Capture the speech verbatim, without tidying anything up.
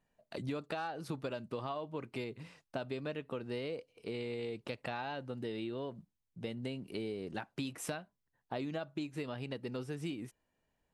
Yo acá súper antojado porque también me recordé eh, que acá donde vivo venden eh, la pizza. Hay una pizza, imagínate, no sé si